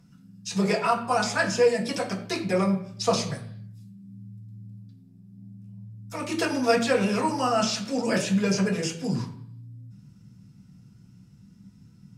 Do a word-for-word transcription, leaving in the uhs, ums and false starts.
sebagai apa saja yang kita ketik dalam sosmed. Kalau kita membaca dari Roma sepuluh ayat sembilan sampai sepuluh,